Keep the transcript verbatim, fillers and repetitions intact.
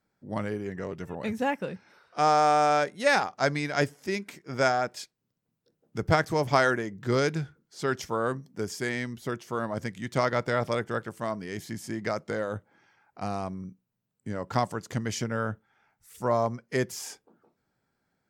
one eighty and go a different way. Exactly. Uh, yeah. I mean, I think that the Pac twelve hired a good search firm, the same search firm I think Utah got their athletic director from, the A C C got their, um, you know, conference commissioner from. It's